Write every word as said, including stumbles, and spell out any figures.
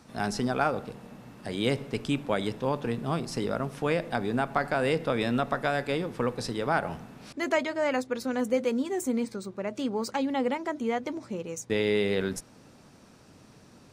han señalado que ahí este equipo, ahí estos otros, no, y se llevaron fue, había una paca de esto, había una paca de aquello, fue lo que se llevaron. Detalló que de las personas detenidas en estos operativos hay una gran cantidad de mujeres. Del